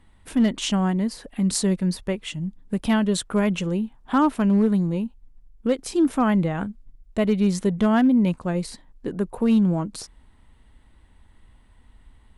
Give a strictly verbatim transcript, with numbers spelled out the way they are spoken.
infinite shyness and circumspection, the Countess gradually, half unwillingly, lets him find out that it is the diamond necklace that the Queen wants.